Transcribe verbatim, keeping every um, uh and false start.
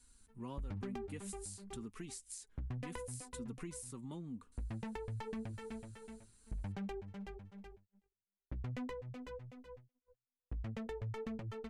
Rather bring gifts to the priests, gifts to the priests of Mung.